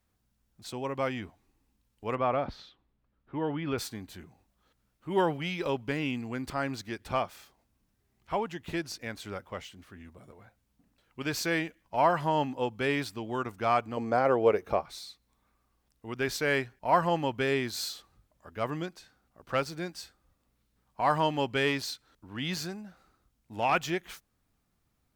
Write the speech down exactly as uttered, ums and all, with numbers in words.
And so what about you? What about us? Who are we listening to? Who are we obeying when times get tough? How would your kids answer that question for you, by the way? Would they say, our home obeys the word of God no matter what it costs? Or would they say, our home obeys our government, our president? Our home obeys reason, logic?